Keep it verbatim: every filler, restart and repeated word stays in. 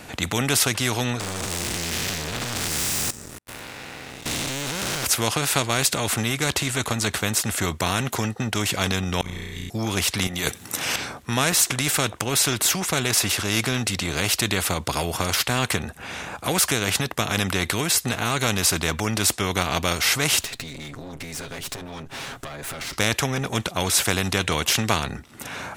Die Bundesregierung Woche verweist auf negative Konsequenzen für Bahnkunden durch eine neue E U-Richtlinie. Meist liefert Brüssel zuverlässig Regeln, die die Rechte der Verbraucher stärken. Ausgerechnet bei einem der größten Ärgernisse der Bundesbürger aber schwächt die E U diese Rechte nun bei Verspätungen und Ausfällen der Deutschen Bahn.